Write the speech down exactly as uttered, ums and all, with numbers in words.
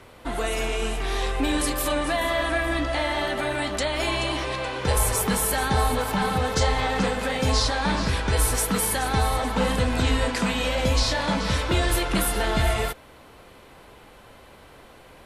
Music forever and every day. This is the sound of our generation. This is the sound with a new creation. Music is life.